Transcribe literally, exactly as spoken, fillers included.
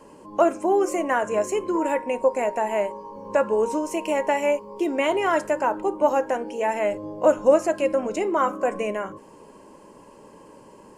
और वो उसे नाजिया से दूर हटने को कहता है। तब ओज़ू उसे कहता है कि मैंने आज तक आपको बहुत तंग किया है और हो सके तो मुझे माफ कर देना।